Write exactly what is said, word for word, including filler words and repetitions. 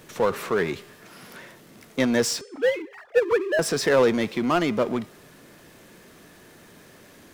for free. In this, necessarily make you money, but would